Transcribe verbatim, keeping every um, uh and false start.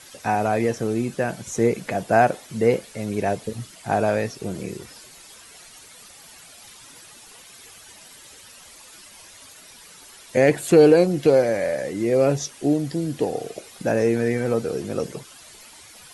Arabia Saudita; C, Qatar; D, Emiratos Árabes Unidos. Excelente, llevas un punto. Dale, dime, dime el otro, dime el otro.